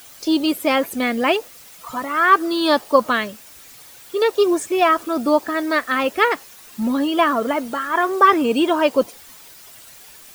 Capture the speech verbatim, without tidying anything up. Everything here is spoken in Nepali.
टिभी सेल्सम्यानलाई खराब नियतको पाएँ किनकि उसले आफ्नो दोकानमा आएका महिलाहरूलाई बारम्बार हेरिरहेको थियो।